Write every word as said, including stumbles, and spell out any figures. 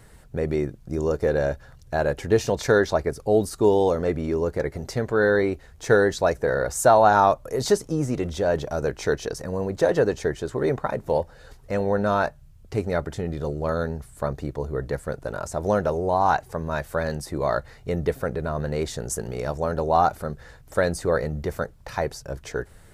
maybe you look at a at a traditional church like it's old school, or maybe you look at a contemporary church like they're a sellout. It's just easy to judge other churches. And when we judge other churches, we're being prideful and we're not taking the opportunity to learn from people who are different than us. I've learned a lot from my friends who are in different denominations than me. I've learned a lot from friends who are in different types of church.